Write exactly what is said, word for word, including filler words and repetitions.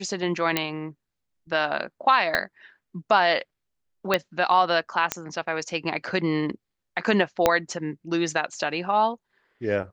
interested in joining the choir, but with the all the classes and stuff I was taking, I couldn't I couldn't afford to lose that study hall. Yeah.